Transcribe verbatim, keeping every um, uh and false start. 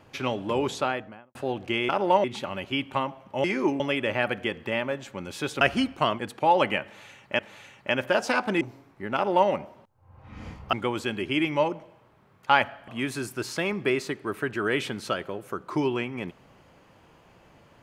low side manifold gauge, not alone on a heat pump, only to have it get damaged when the system, a heat pump, it's Paul again. And, and if that's happening, you're not alone. Goes into heating mode. Hi. Uses the same basic refrigeration cycle for cooling and